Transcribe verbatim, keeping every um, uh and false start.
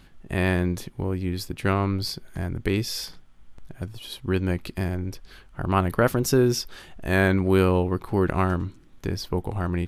and we'll use the drums and the bass as just rhythmic and harmonic references, and we'll record arm this vocal harmony